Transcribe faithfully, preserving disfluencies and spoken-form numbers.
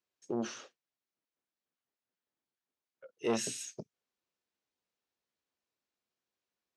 Uf, es